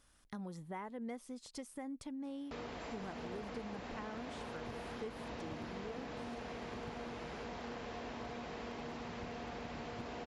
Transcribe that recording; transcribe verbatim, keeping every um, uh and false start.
And was that a message to send to me, who have lived in the parish for fifty years?